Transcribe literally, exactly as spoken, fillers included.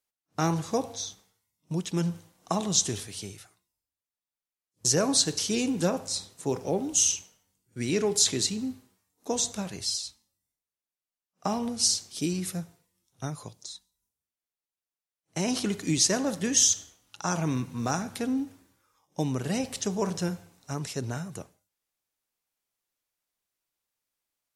Aan God moet men alles durven geven. Zelfs hetgeen dat voor ons, werelds gezien, kostbaar is. Alles geven aan God. Eigenlijk uzelf dus arm maken om rijk te worden aan genade.